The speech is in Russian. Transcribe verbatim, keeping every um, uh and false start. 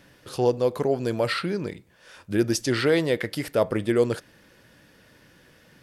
хладнокровной машиной для достижения каких-то определенных